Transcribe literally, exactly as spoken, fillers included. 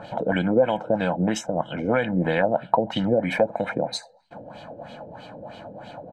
Le nouvel entraîneur messin Joël Muller continue à lui faire confiance.